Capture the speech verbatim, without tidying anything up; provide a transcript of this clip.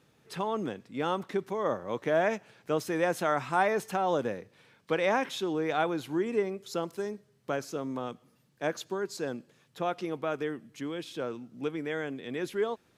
Atonement, Yom Kippur, okay? They'll say that's our highest holiday. But actually, I was reading something by some uh, experts and talking about their Jewish uh, living there in, in Israel.